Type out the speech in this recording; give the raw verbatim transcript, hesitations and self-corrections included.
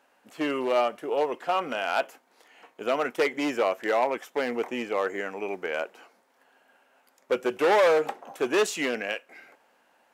to, uh, to overcome that is I'm going to take these off here. I'll explain what these are here in a little bit. But the door to this unit